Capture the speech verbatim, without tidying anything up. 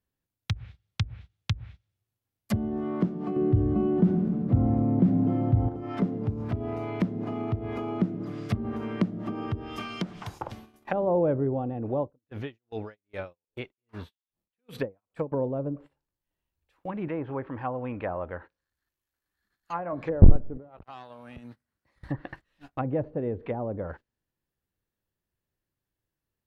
Hello everyone and welcome to Visual Radio. It is Tuesday, October eleventh, twenty days away from Halloween, Gallagher. I don't care much about Halloween. My guest today is Gallagher.